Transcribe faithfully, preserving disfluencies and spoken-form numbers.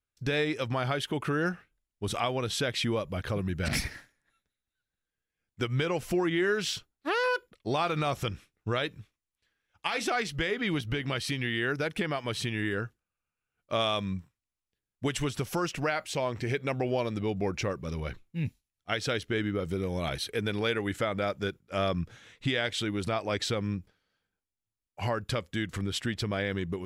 day of my high school career was I Want to Sex You Up by Color Me Badd. The middle four years, a lot of nothing, right? Ice Ice Baby was big my senior year. That came out my senior year, um, which was the first rap song to hit number one on the Billboard chart, by the way. Mm. Ice Ice Baby by Vanilla Ice. And then later we found out that um, he actually was not like some hard, tough dude from the streets of Miami, but